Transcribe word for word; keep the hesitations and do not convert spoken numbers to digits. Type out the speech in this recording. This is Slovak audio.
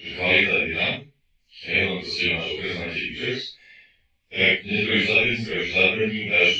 kvalita je iná, hej, len to si máš okres na tiež účes, tak netrobíš za deň, spravíš za dva dní, dáš